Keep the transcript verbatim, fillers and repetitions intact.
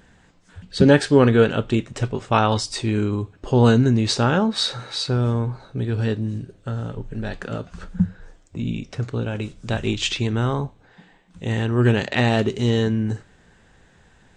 So next we want to go and update the template files to pull in the new styles. So let me go ahead and uh, open back up the template dot H T M L, and we're going to add in